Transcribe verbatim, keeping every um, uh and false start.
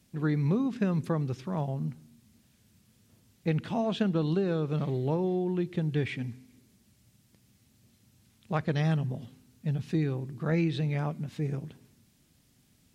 remove him from the throne and cause him to live in a lowly condition, like an animal in a field, grazing out in a field.